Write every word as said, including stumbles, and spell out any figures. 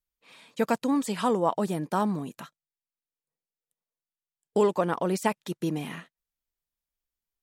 joka tunsi halua ojentaa muita. Ulkona oli säkkipimeää.